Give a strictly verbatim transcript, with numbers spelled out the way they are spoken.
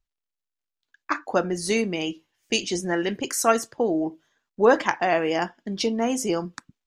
Aqua Misumi features an Olympic-sized pool, workout area and gymnasium.